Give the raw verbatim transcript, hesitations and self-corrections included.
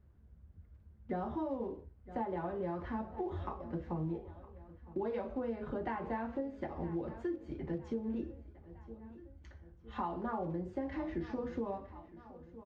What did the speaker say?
然后再聊一聊它不好的方面。我也会和大家分享我自己的经历。好，那我们先开始说说